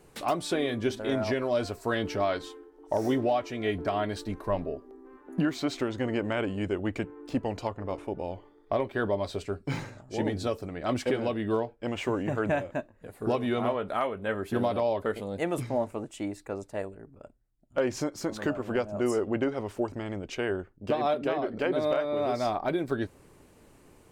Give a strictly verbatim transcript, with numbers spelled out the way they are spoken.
I'm saying just They're in out. general as a franchise, are we watching a dynasty crumble? Your sister is going to get mad at you that we could keep on talking about football. I don't care about my sister. She Whoa. means nothing to me. I'm just kidding. Emma, love you, girl. Emma Short, you heard that. yeah, love real. you, Emma. I would, I would never say You're my that, dog. Personally. Emma's pulling for the Chiefs because of Taylor, but... Hey, since, since Cooper forgot else. to do it, we do have a fourth man in the chair. Gabe, no, I, Gabe, no, Gabe no, is back no, with no, us. No, no, I didn't forget.